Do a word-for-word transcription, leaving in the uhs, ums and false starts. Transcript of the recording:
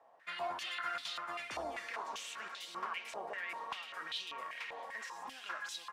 Oh, you'll sleep at night so very far from here, and snuggle up so